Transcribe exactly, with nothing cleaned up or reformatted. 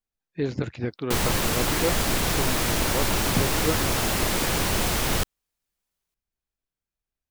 És d'arquitectura tardogòtica amb segons el gòtic d'ordre neoclàssic.